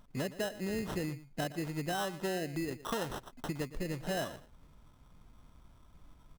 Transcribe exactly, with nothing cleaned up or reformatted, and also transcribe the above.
Let that nation that is without God be accursed to the pit of hell.